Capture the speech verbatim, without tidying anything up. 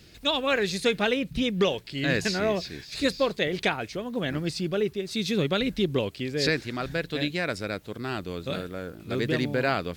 No, guarda, ci sono i paletti e i blocchi. Eh, no? sì, sì, che sport è? Il calcio? Ma com'è? Non messi i paletti? Sì, ci sono i paletti e i blocchi. Se... Senti, ma Alberto eh. Di Chiara sarà tornato? L- l'avete dobbiamo... liberato?